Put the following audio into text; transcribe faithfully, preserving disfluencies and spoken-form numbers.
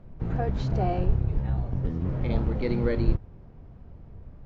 Approach day. And we're getting ready